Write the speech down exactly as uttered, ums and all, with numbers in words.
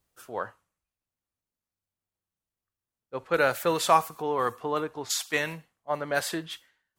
before. They'll put a philosophical or a political spin on the message.